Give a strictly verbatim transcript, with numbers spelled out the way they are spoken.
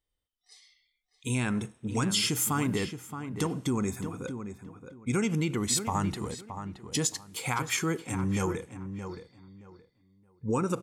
And once you find it, don't do anything with it. You don't even need to respond to it. Just capture it and note it. One of the